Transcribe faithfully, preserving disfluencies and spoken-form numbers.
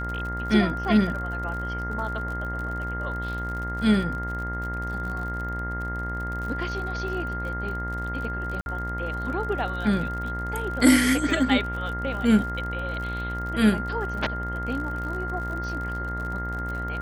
一番最たるものが私、うん、スマートフォンだと思うんだけど、うん、その昔のシリーズで出てくる電話ってホログラムなのよ、うん、立体度で出てくるタイプの電話になってて、うん、当時の人たちは電話がそういう方向に進化すると思ったんだよね。